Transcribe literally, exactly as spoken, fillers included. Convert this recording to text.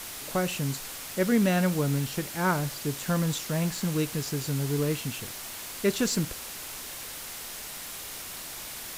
questions every man and woman should ask to determine strengths and weaknesses in the relationship. It's just imp-